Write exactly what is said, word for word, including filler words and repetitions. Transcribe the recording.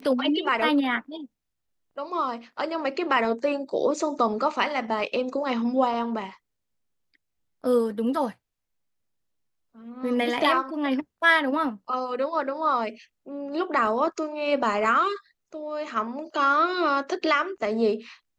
Tùng mấy cái bài đầu. Tai nhạc ấy. Đúng rồi, ở nhưng mấy cái bài đầu tiên của Sơn Tùng có phải là bài Em của ngày hôm qua không bà? Ừ đúng rồi. À, Người này biết là em sao. của ngày hôm qua đúng không? Ờ đúng rồi đúng rồi. Ừ, lúc đầu á tôi nghe bài đó tôi không có ờ, thích lắm tại vì